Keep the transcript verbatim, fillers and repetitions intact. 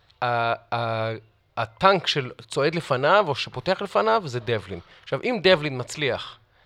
הטנק שצועד לפניו או שפותח לפניו זה דבלין. עכשיו, אם דבלין מצליח